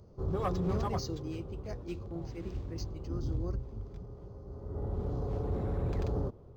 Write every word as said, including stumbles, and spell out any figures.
L'Unione Sovietica gli conferì il prestigioso ordine